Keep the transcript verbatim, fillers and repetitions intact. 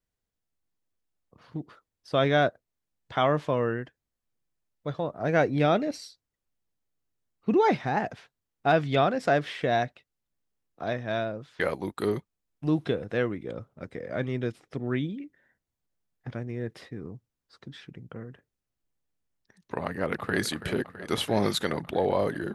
Who- So I got power forward. Wait, hold on. I got Giannis. Who do I have? I have Giannis. I have Shaq. I have Got Luca. Luca. There we go. Okay, I need a three and I need a two. It's a good shooting guard. Bro, I got a crazy pick. This one is gonna blow out your